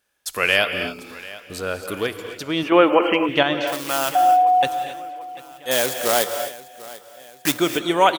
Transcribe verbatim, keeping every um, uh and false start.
spread out, and it was a good week. Did we enjoy watching games from... Uh, yeah, it was great. Pretty good, but you're right.